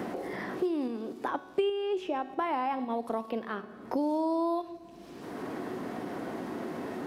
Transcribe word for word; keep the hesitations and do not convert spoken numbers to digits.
Hmm, tapi siapa ya yang mau kerokin aku?